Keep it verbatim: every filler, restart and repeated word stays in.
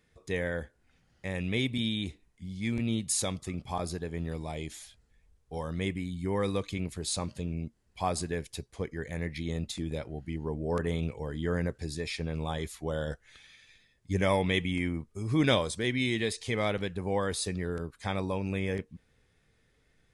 there, and maybe you need something positive in your life, or maybe you're looking for something positive to put your energy into that will be rewarding, or you're in a position in life where, you know, maybe you, who knows, maybe you just came out of a divorce and you're kind of lonely.